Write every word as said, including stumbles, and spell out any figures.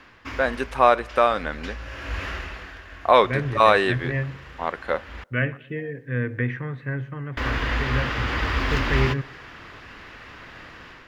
Bence tarih daha önemli. Audi Bence daha de iyi bir yani marka. belki e, beş on sene sonra farklı şeyler kırk yedi